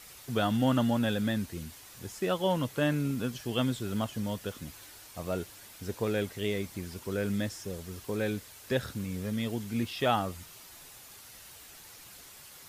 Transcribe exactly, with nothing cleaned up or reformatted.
בהמון המון אלמנטים. ו-סי אר או נותן איזשהו רמז שזה משהו מאוד טכני. אבל זה כולל קריאייטיב, זה כולל מסר, וזה כולל טכני ומהירות גלישה.